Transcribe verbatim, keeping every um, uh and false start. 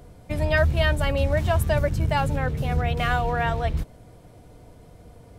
Using R P Ms, I mean, we're just over two thousand R P M right now. We're at like